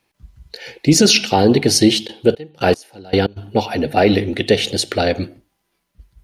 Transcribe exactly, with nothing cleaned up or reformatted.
Dieses strahlende Gesicht wird den Preisverleihern noch eine Weile im Gedächtnis bleiben.